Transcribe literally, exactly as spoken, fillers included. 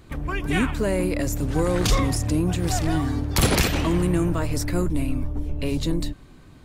You play as the world's most dangerous man, only known by his codename, Agent